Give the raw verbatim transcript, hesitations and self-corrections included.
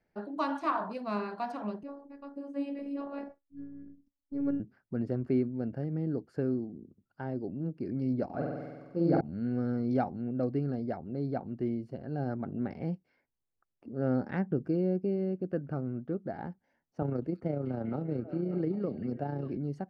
Nó cũng quan trọng nhưng mà quan trọng là theo cái con tư duy đây thôi. Nhưng mình mình xem phim mình thấy mấy luật sư ai cũng kiểu như giỏi. Cái giọng ờ, giọng đầu tiên là giọng đi, giọng thì sẽ là mạnh mẽ, ờ, áp được cái cái cái tinh thần trước đã, xong rồi tiếp theo là nói về cái lý luận người ta kiểu như sắc